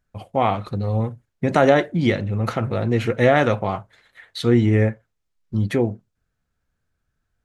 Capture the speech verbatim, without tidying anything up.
画可能因为大家一眼就能看出来那是 A I 的画，所以你就